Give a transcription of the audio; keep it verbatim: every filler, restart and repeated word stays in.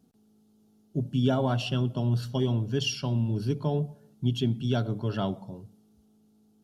Upijała się tą swoją wyższą muzyką, niczym pijak gorzałką.